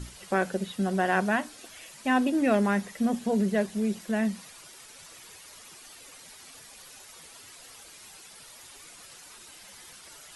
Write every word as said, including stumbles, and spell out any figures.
ekip arkadaşımla beraber. Ya bilmiyorum artık nasıl olacak bu işler.